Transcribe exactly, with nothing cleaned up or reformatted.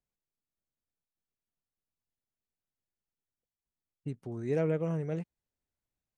Si pudiera hablar con los animales,